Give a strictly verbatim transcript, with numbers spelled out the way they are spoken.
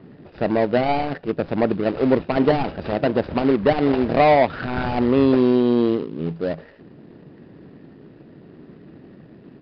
Semoga kita semua diberikan umur panjang, kesehatan jasmani dan rohani, gitu ya.